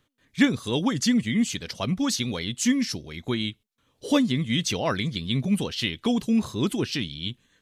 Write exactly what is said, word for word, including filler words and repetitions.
任何未经允许的传播行为均属违规。欢迎与九二零影音工作室沟通合作事宜，